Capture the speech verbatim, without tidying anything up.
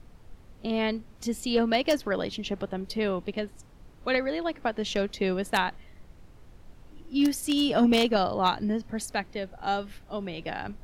and to see Omega's relationship with them too, because what I really like about the show too is that you see Omega a lot in the perspective of Omega,